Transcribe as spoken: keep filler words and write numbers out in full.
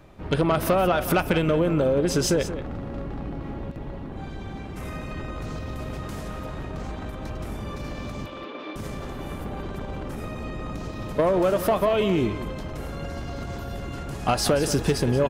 Look at my fur like flapping in the wind though. This is sick. Bro, where the fuck are you? I swear this is pissing me off.